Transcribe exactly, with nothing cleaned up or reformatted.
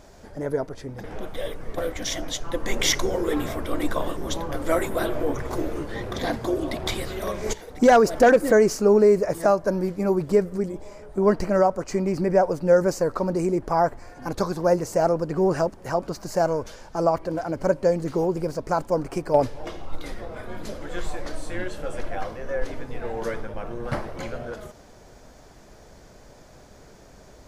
and every opportunity. But, uh, but I just said the big score really for Donegal was a very well worked goal, because that goal dictated almost. Yeah, we started very slowly. I felt, and we, you know, we give we we weren't taking our opportunities. Maybe that was nervous. They're coming to Healy Park, and it took us a while to settle. But the goal helped helped us to settle a lot, and, and I put it down to the goal to give us a platform to kick on. We're just in serious physicality there, even you know around the middle, and even the.